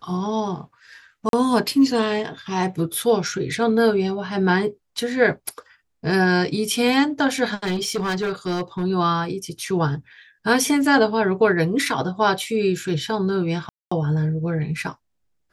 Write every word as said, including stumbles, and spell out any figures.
哦哦，听起来还不错。水上乐园我还蛮就是，呃，以前倒是很喜欢，就是和朋友啊一起去玩。然后现在的话，如果人少的话，去水上乐园好玩了。如果人少。